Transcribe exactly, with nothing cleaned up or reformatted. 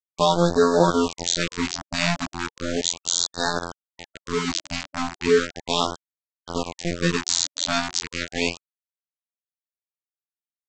Following their orders, the sentries abandoned their posts and scattered, and the British came down near the bar. Another two minutes, silence again reigned.